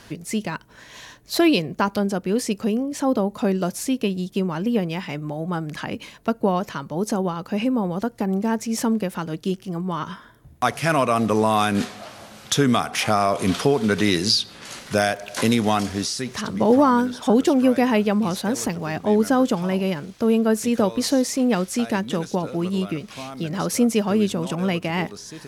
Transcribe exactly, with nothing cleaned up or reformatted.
員資格。雖然達頓就表示佢已經收到佢律師嘅意見，話呢樣嘢係冇問題，不過譚寶就話佢希望獲得更加資深嘅法律意見咁話。I cannot underline too much how important it is that anyone who seeks to be。譚寶話好重要嘅係任何想成為澳洲總理嘅人都應該知道必須先有資格做國會議員，然後先至可以做總理嘅。